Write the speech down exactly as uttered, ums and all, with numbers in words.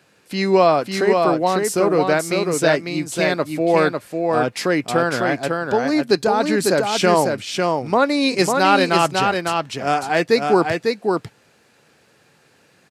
If you, uh, if you trade uh, for Juan trade Soto, for Juan that means Soto, that, that means you can't that afford, you can't afford uh, Trey Turner. Uh, Trey Turner. I, I believe I, the Dodgers, believe the Dodgers have, shown have shown money is money not an is object. Not an object. Uh, I think uh, we're. I think we're.